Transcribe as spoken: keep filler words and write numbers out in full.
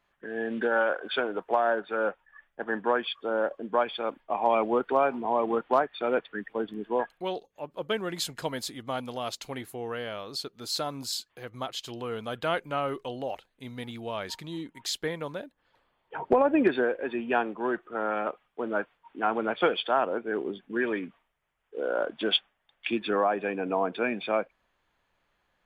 and uh, certainly the players uh, have embraced uh, embraced a, a higher workload and a higher work rate, so that's been pleasing as well. Well, I've been reading some comments that you've made in the last twenty-four hours that the Suns have much to learn. They don't know a lot in many ways. Can you expand on that? Well, I think as a as a young group, uh, when they you know when they first started, it was really uh, just kids who are eighteen and nineteen. So